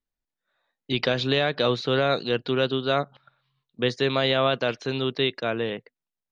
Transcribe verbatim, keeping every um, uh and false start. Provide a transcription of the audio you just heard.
Ikasleak auzora gerturatuta, beste maila bat hartzen dute kaleek.